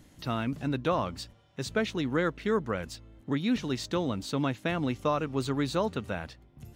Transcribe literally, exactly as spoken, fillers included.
time, and the dogs, especially rare purebreds, were usually stolen, so my family thought it was a result of that.